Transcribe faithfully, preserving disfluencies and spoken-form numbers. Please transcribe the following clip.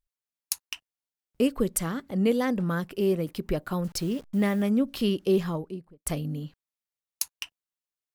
Equator nĩ landmark ĩ Laikipia County na Nanyuki ĩ hau Equator-inĩ.